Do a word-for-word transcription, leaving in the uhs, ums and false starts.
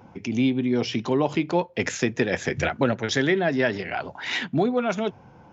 equilibrio psicológico, etcétera, etcétera. Bueno, pues Elena ya ha llegado. Muy buenas noches.